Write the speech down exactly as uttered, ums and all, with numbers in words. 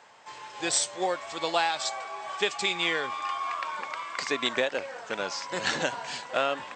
this sport for the last fifteen years? Because they've been better than us. um,